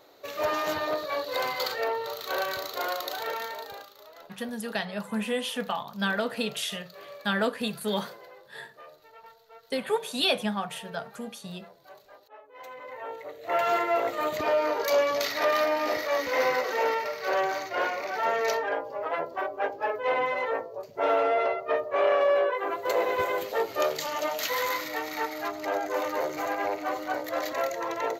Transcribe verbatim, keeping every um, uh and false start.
真的就感觉浑身是宝，哪儿都可以吃，哪儿都可以做。对，猪皮也挺好吃的，猪皮。